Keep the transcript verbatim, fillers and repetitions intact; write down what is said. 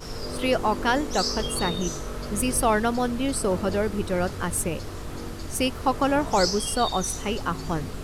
শ্ৰী অকাল তখত চাহিব, যি স্বৰ্ণ মন্দিৰ চৌহদৰ ভিতৰত আছে, শিখসকলৰ সৰ্বোচ্চ অস্থায়ী আসন।